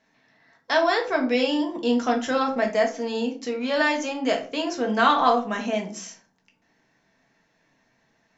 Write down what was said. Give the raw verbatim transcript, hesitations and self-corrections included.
I went from being in control of my destiny to realizing that things were now out of my hands.